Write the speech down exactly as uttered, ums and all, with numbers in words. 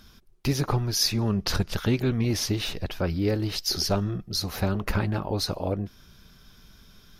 Diese Kommission tritt regelmäßig, etwa jährlich, zusammen, sofern keine außerordentlichen